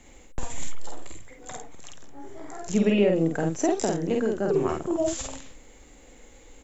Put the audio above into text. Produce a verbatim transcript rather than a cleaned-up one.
юбилейный концерт олега газманова.